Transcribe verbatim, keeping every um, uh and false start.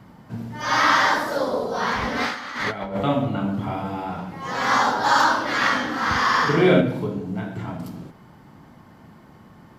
เข้าสู่วันนะเราต้องนำพาเราต้องนำพาเรื่องคุณธรรม